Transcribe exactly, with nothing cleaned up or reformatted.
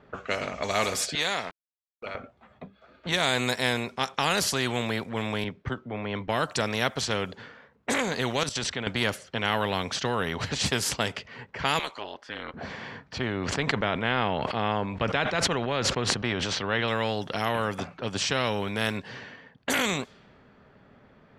uh, allowed us to. Yeah. That. Yeah, and and honestly, when we when we when we embarked on the episode, it was just going to be a, an hour-long story, which is like comical to to think about now. Um, but that that's what it was supposed to be. It was just a regular old hour of the of the show, and then